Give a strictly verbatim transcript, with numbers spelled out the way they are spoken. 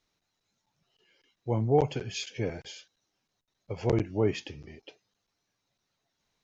When water is scarce, avoid wasting it.